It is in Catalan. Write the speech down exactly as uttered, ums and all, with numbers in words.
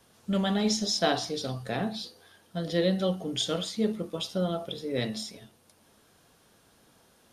Nomenar i cessar, si és el cas, el gerent del Consorci a proposta de la Presidència.